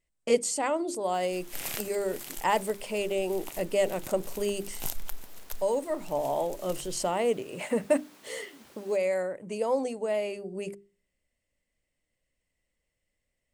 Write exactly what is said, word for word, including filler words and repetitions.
It sounds like you're advocating, again, a complete overhaul of society, where the only way we